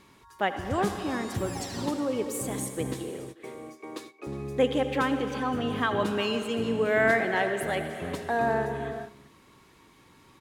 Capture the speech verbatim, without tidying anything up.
But your parents were totally obsessed with you. They kept trying to tell me how amazing you were, and I was like, uh...